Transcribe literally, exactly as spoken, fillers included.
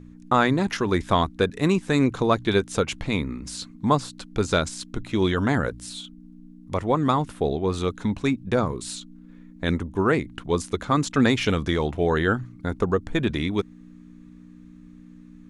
I naturally thought that anything collected at such pains must possess peculiar merits. But one mouthful was a complete dose, and great was the consternation of the old warrior at the rapidity with